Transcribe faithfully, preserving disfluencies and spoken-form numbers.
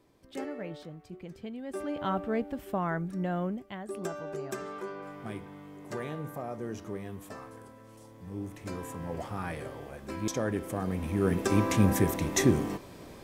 generation to continuously operate the farm known as Leveldale. My grandfather's grandfather moved here from Ohio, and he started farming here in eighteen fifty-two.